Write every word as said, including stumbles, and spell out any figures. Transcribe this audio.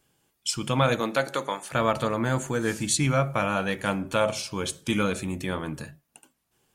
Su toma de contacto con Fra Bartolomeo fue decisiva para decantar su estilo definitivamente.